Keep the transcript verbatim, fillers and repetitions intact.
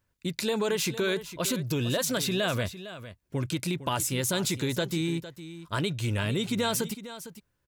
इतलें बरें शिकयत अशें धल्लेंच नाशिल्लें हावें. पूण कितली पासियेंसान शिकयता ती, आनी गिन्यानय कितें आसा ती.